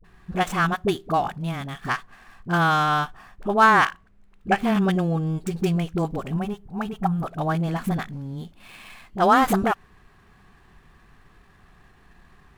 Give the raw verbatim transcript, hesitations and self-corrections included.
ประชามติก่อนเนี่ยนะคะเอ่อเพราะว่ารัฐธรรมนูญจริงๆในตัวบทไม่ได้ไม่ได้กำหนดเอาไว้ในลักษณะนี้แต่ว่าสำหรับ